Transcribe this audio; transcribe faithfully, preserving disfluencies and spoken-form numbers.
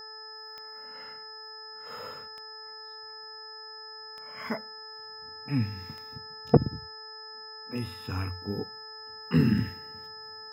Sarko